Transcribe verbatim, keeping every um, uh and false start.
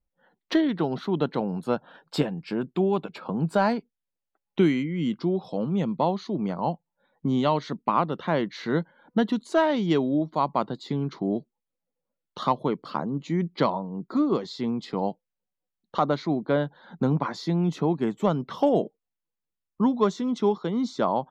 这种树的种子简直多得成灾。对于一株红面包树苗，你要是拔得太迟，那就再也无法把它清除。它会盘踞整个星球，它的树根能把星球给钻透。如果星球很小，